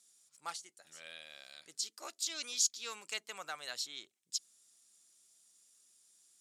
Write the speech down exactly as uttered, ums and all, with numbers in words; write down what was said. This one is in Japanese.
増していったんですよ、えー、で自己中に意識を向けてもダメだし